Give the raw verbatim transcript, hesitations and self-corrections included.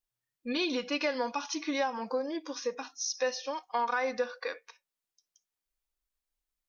Mais il est également particulièrement connu pour ses participations en Ryder Cup.